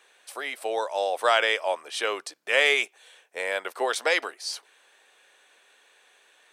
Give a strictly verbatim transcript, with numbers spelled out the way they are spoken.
Free for All Friday on the show today. And, of course, Mabry's.